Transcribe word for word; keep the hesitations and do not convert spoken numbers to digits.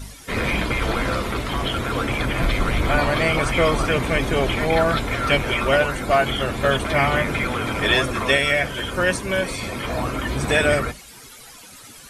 Uh, my name is Cold Steel twenty-two oh four. Jumping weather spotting for the first time. It is the day after Christmas. Instead of